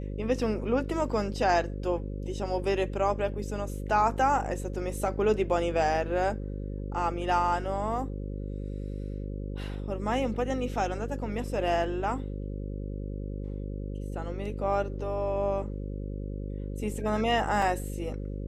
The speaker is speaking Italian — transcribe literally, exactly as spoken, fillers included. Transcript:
Invece un, l'ultimo concerto, diciamo vero e proprio a cui sono stata è stato mi sa quello di Bon Iver a Milano. Ormai un po' di anni fa ero andata con mia sorella. Chissà, non mi ricordo. Sì, secondo me, eh sì.